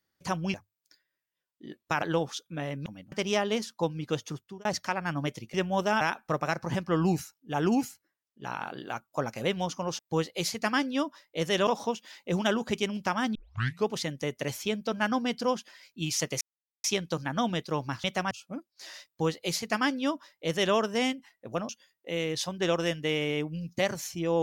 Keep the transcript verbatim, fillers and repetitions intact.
está muy para los eh, materiales con microestructura a escala nanométrica. De moda para propagar, por ejemplo, luz. La luz, la, la, con la que vemos, con los, pues ese tamaño es de los ojos, es una luz que tiene un tamaño pues entre trescientos nanómetros y setecientos nanómetros, más tamaño. ¿eh? Pues ese tamaño es del orden, bueno, eh, son del orden de un tercio